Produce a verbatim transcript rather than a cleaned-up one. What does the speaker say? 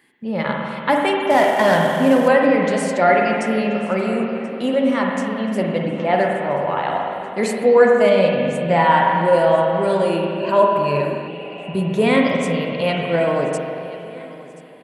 Yeah, I think that, um, you know, whether you're just starting a team or you even have teams that have been together for a while, there's four things that will really help you begin a team and grow a team.